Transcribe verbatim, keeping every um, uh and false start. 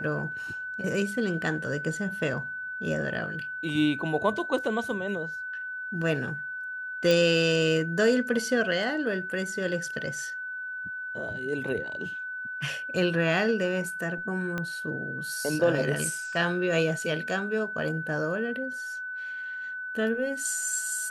pero ahí es el encanto de que sea feo y adorable. ¿Y como cuánto cuesta más o menos? Bueno, ¿te doy el precio real o el precio del express? Ay, el real. El real debe estar como En sus, a ver, al dólares. cambio, ahí hacia el cambio, cuarenta dólares, tal vez.